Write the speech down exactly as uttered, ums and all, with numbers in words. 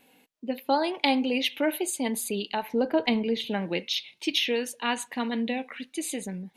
The following English proficiency of local English language teachers has come under criticism.